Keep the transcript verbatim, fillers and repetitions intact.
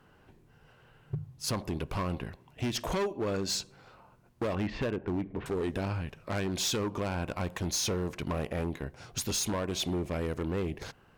something to ponder. His quote was, well, he said it the week before he died, "I am so glad I conserved my anger. It was the smartest move I ever made."